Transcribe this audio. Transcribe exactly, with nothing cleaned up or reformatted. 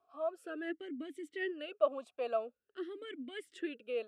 हम समय पर bus stand नहि पहुँच पयलहुँ आ हमर बस छूटि गेल।